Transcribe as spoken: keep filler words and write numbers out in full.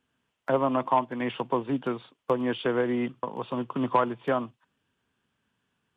edhe në kampin e ish opozitës për një qeveri ose një koalicion